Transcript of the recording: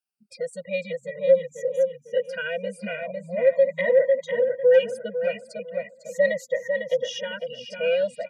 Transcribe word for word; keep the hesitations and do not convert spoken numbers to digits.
anticipating the time is now more than ever to embrace the breathtaking, sinister, and shocking tales that